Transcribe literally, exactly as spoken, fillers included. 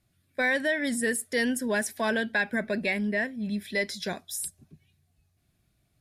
Further resistance was followed by propaganda leaflet drops.